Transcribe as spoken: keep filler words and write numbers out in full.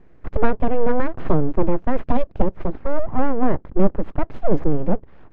about getting the math in for their first aid kits at home or work. No prescription is needed.